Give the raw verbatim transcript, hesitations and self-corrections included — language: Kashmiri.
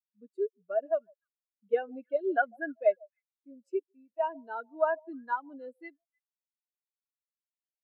بچوس برہم گیونکن لفظن پہ تم چھ تیتیاہ ناگوار تہ نامناسب